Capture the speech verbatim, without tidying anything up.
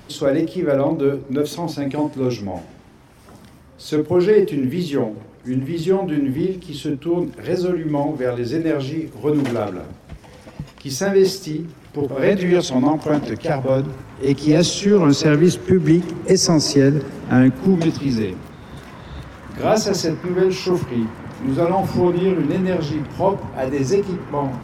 soit l'équivalent de neuf cent cinquante logements. Ce projet est une vision, une vision d'une ville qui se tourne résolument vers les énergies renouvelables, qui s'investit pour réduire son empreinte carbone et qui assure un service public essentiel à un coût maîtrisé. Grâce à cette nouvelle chaufferie, nous allons fournir une énergie propre à des équipements